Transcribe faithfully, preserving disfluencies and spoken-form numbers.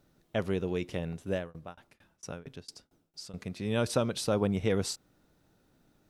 every other weekend there and back. So it just sunk into, you know, so much so when you hear us